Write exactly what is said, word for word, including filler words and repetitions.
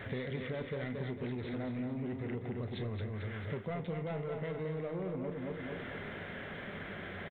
e riflettere anche su quelli che saranno i numeri per l'occupazione. Per quanto riguarda la perdita del lavoro,